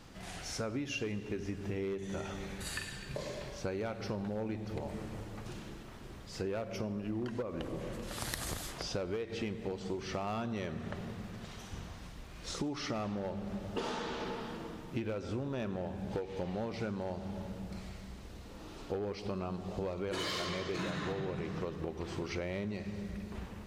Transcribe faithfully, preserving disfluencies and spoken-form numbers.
sa više intenziteta, sa jačom molitvom, sa jačom ljubavlju, sa većim poslušanjem, slušamo i razumemo koliko možemo ovo što nam ova velika nedelja govori kroz bogosluženje,